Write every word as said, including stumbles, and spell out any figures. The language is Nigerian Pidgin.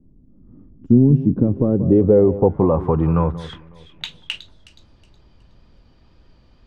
Tuwon shinkafa dey very popular for the north.